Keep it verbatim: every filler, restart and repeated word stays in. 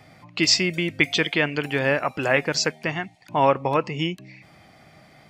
किसी भी पिक्चर के अंदर जो है अप्लाई कर सकते हैं और बहुत ही